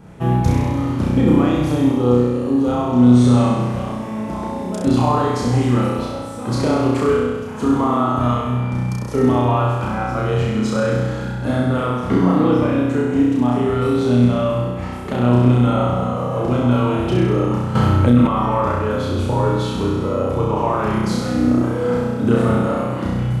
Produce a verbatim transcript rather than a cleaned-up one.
I think the main theme of the, of the album is, um, is heartaches and heroes. It's kind of a trip through my um, through my life path, I guess you could say, and uh, I'm really paying a tribute to my heroes and uh, kind of opening a, a window into uh, into my heart, I guess, as far as with uh, with the heartaches and uh, different. Uh,